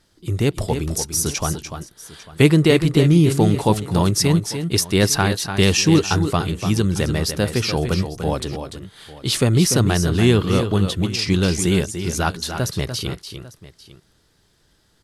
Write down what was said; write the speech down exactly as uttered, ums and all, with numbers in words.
In der Provinz Sichuan. Wegen der Epidemie von Covid neunzehn ist derzeit der Schulanfang in diesem Semester verschoben worden. Ich vermisse meine Lehrer und Mitschüler sehr, sagt das Mädchen.